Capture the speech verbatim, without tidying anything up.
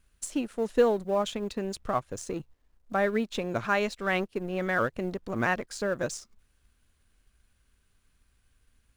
He fulfilled Washington's prophecy by reaching the highest rank in the American diplomatic service.